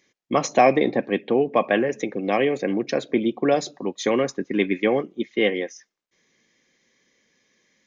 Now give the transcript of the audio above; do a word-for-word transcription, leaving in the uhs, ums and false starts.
Más tarde interpretó papeles secundarios en muchas películas, producciones de televisión y series.